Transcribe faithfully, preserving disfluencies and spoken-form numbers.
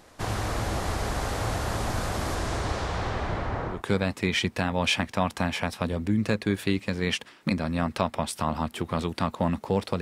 Követési távolság tartását vagy a büntetőfékezést mindannyian tapasztalhatjuk az utakon.